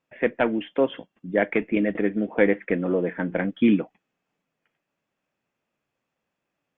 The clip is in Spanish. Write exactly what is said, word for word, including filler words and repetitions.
acepta gustoso, ya que tiene tres mujeres que no lo dejan tranquilo.